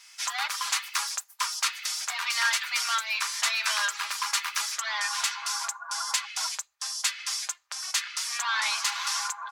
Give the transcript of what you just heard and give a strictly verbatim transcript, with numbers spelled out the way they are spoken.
Every night with my famous friends. Nice.